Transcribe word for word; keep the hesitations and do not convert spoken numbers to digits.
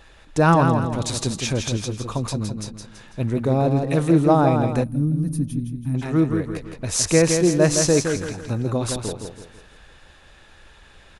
down on the Protestant churches of the continent, and regarded every line of their own liturgy and rubric as scarcely less sacred than the Gospel.